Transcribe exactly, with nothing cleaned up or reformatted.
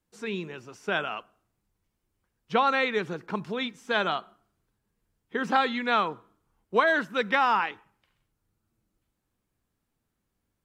scene is a setup. John eight is a complete setup. Here's how you know. Where's the guy?